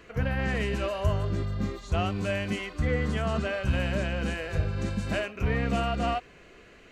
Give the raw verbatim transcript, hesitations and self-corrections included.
San Benitiño del Ere, en Ribadavia.